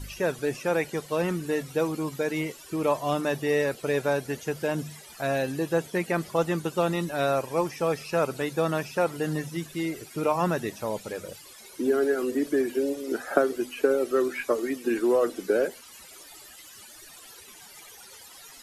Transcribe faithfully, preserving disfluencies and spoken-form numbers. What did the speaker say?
شب شرک قائم لدورو بری تورا آمده پریود چتن لدسته کم خادم بزانین روشا شر میدان شر لنزیکی تورا آمده چوا پریود یعنی ام دی بیجن هر دچه روشاوی دجوار دبه